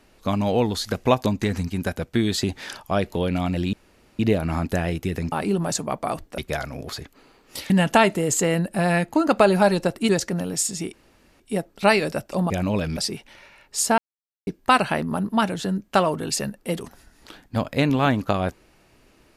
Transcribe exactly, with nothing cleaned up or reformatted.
joka on ollut sitä. Platon tietenkin tätä pyysi aikoinaan, eli ideanahan tämä ei tietenkään ilmaisuvapautta. Ikään uusi. Mennään taiteeseen. Kuinka paljon harjoitat työskennellessäsi ja rajoitat omaa olemmasi saasi parhaimman mahdollisen taloudellisen edun? No en lainkaan.